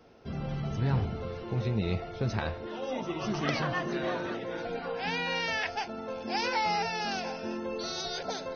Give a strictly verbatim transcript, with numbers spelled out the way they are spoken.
怎么样？恭喜你顺产。谢谢谢谢医生。